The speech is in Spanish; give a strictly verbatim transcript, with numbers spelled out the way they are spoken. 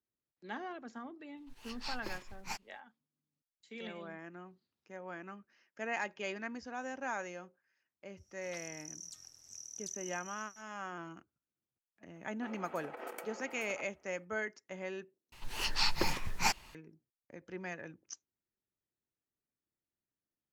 Nada, la pasamos bien. Fuimos para la casa, ya. Chile. Qué bueno, qué bueno. Pero aquí hay una emisora de radio, este, que se llama, eh, ay no, ni me acuerdo. Yo sé que este Bert es el, el, el primer, el,